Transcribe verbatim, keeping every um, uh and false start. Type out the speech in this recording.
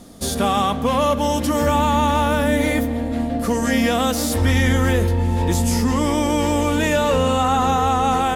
Unstoppable drive, Korea spirit is true.